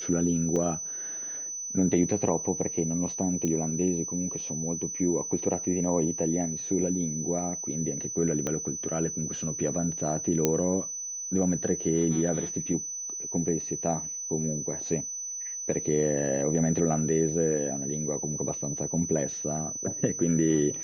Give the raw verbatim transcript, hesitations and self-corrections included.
sulla lingua non ti aiuta troppo, perché nonostante gli olandesi comunque sono molto più acculturati di noi italiani sulla lingua, quindi anche quello a livello culturale comunque sono più avanzati loro, devo ammettere che lì Mhm. avresti più complessità comunque, sì, perché ovviamente l'olandese è una lingua comunque abbastanza complessa e quindi